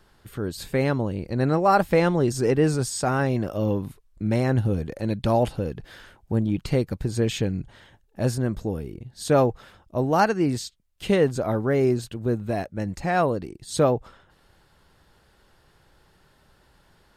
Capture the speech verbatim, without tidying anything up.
for his family. And in a lot of families, it is a sign of manhood and adulthood when you take a position as an employee. So a lot of these kids are raised with that mentality. So